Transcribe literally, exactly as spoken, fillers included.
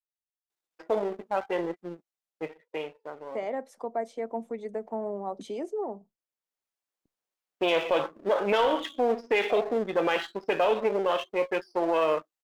comum que tá tendo nesses, nesses tempos agora. Sério, a psicopatia é confundida com autismo? Sim, pode, não, não, tipo, ser confundida, mas, tipo, você dá o diagnóstico de uma pessoa